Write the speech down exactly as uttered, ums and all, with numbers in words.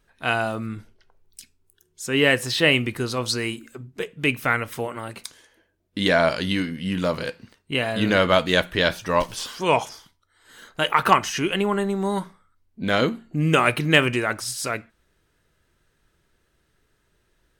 Um, so yeah, it's a shame because obviously a big fan of Fortnite. Yeah, you you love it. Yeah, you know about the F P S drops. Oh, like I can't shoot anyone anymore. No, no, I could never do that because I